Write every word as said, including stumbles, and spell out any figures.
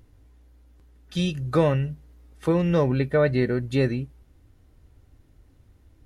Qui-Gon fue un noble caballero Jedi.